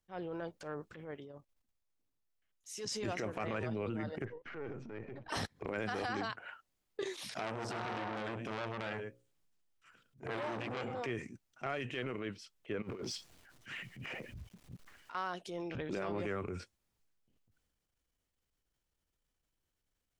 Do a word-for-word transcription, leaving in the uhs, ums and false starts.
¿Algún actor preferido? Sí o sí va a ser Capaz Ryan Ryan Gosling. Gosling. Sí. Ryan Gosling. Amo esa película y toda por ahí. El único es No. que. Ay, Keanu Reeves. Keanu Reeves. Ah, Keanu Reeves, Le amo a obvio. Keanu Reeves.